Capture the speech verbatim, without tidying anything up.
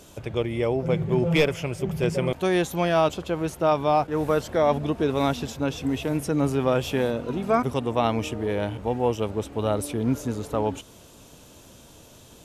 Kategorii jałówek był pierwszym sukcesem. To jest moja trzecia wystawa. Jałóweczka w grupie dwanaście trzynaście miesięcy, nazywa się Riva. Wyhodowałem u siebie w oborze, w gospodarstwie, nic nie zostało